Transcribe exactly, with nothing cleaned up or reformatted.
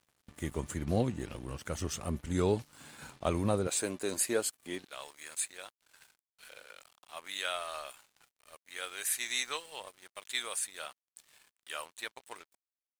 que confirmó y en algunos casos amplió algunas de las sentencias que la audiencia eh, había, había decidido o había partido hacía ya un tiempo por el